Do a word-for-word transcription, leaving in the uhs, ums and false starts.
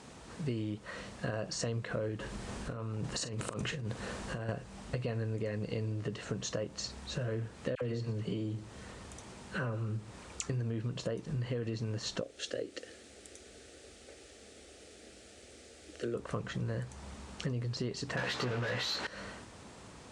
the uh, same code, um, the same function uh, again and again in the different states. So there it is in the um, in the movement state, and here it is in the stop state, the look function there, and you can see it's attached to the mouse.